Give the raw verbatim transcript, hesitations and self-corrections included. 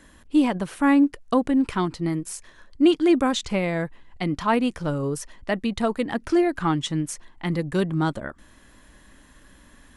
He had the frank, open countenance, neatly brushed hair, and tidy clothes that betoken a clear conscience and a good mother.